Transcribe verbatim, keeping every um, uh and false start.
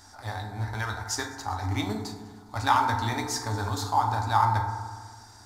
يعني ان احنا نعمل اكسبت على الاجريمنت، وهتلاقي عندك لينكس كذا نسخه، وهتلاقي عندك